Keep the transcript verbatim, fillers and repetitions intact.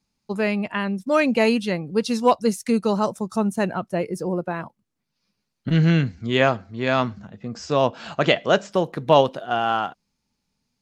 and more engaging, which is what this Google Helpful Content update is all about. Mm-hmm. Yeah, yeah, I think so. Okay, let's talk about uh,